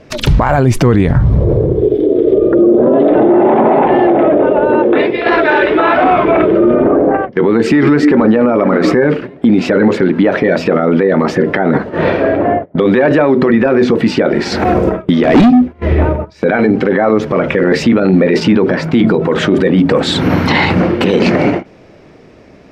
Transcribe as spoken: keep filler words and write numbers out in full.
para la historia. Debo decirles que mañana al amanecer iniciaremos el viaje hacia la aldea más cercana, donde haya autoridades oficiales, y ahí serán entregados para que reciban merecido castigo por sus delitos. ¿Qué?